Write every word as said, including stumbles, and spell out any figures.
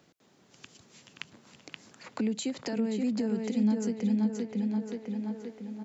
Включи второе видео тринадцать тринадцать тринадцать тринадцать тринадцать тринадцать.